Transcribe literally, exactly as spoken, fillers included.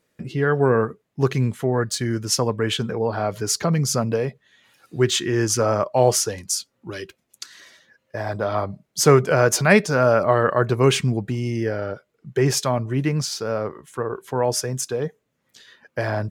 Here we're looking forward to the celebration that we'll have this coming Sunday, which is uh, All Saints, right? And um, so uh, tonight uh, our, our devotion will be uh, based on readings uh, for, for All Saints Day. And